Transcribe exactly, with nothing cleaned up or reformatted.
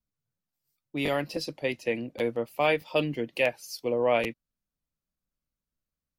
We are anticipating over five hundred guests will arrive.